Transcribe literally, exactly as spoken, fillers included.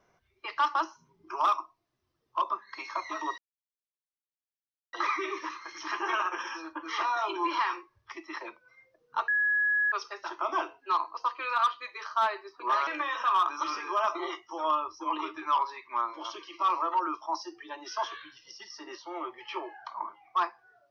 في قفص جوار هذا كيخاف يغلط يفهم كي تخاف c'est pas mal. Non, sauf qu'ils nous ont rajouté des chats et des trucs. Ouais, mais ça va. Désolé. Voilà, pour, pour, euh, pour, les, côté nordique, moi. Pour ouais. ceux qui parlent vraiment le français depuis la naissance, le plus difficile, c'est les sons euh, gutturaux. Ouais. ouais.